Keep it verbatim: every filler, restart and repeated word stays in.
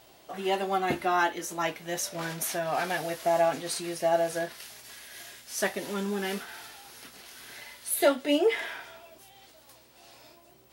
The other one I got is like this one, so I might whip that out and just use that as a second one when I'm soaping.